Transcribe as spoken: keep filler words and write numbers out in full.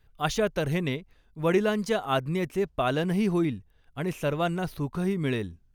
अशा तऱ्हेने वडिलांच्या आज्ञेचे पालनही होईल आणि सर्वांना सुखही मिळेल.